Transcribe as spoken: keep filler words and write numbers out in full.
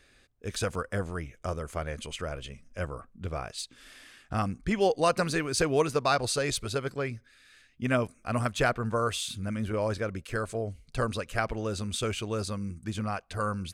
except for every other financial strategy ever devised. Um, people, a lot of times they would say, well, what does the Bible say specifically? You know, I don't have chapter and verse, and that means we always got to be careful. Terms like capitalism, socialism, these are not terms